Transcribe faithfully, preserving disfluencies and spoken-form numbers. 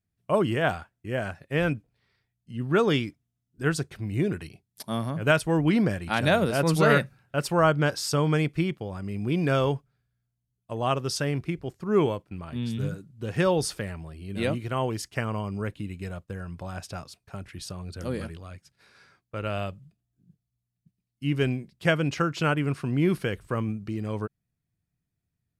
Oh yeah, yeah, and you really there's a community. Uh-huh. And that's where we met each I other. I know. That's, that's what I'm where saying. That's where I've met so many people. I mean, we know a lot of the same people through Up in Mike's. Mm-hmm. The the Hills family. You know, yep. you can always count on Ricky to get up there and blast out some country songs everybody oh, yeah. likes. But uh, even Kevin Church, not even from MUFIC, from being over